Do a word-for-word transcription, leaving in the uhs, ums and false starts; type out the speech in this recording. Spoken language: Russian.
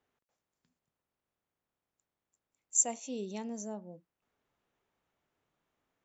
софия я назову